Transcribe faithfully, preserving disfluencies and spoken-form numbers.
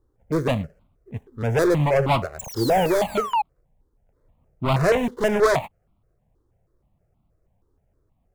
إذا ما زال الوضع إله واحد وهيكل واحد.